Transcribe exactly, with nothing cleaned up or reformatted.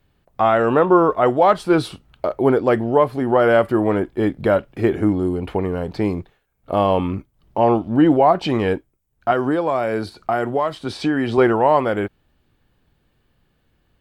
I remember I watched this uh, when it like roughly right after when it, it got hit Hulu in twenty nineteen. Um, on rewatching it, I realized I had watched a series later on that it